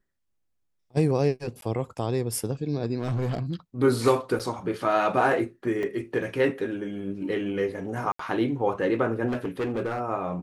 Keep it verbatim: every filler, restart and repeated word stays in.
ايوه ايوه اتفرجت عليه، بس ده فيلم قديم قوي يا عم. بالظبط يا صاحبي. فبقى الت- التراكات اللي, اللي غناها حليم، هو تقريبا غنى في الفيلم ده